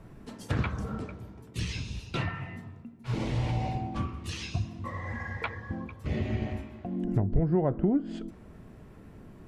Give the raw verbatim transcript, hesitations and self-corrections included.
Alors, bonjour à tous.